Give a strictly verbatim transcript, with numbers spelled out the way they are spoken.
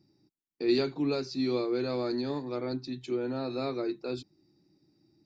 Eiakulazioa bera baino garrantzitsuena da gaitasun hori.